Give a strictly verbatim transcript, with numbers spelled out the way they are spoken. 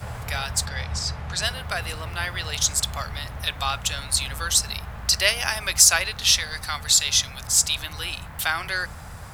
God's Grace, presented by the Alumni Relations Department at Bob Jones University. Today I am excited to share a conversation with Stephen Lee, founder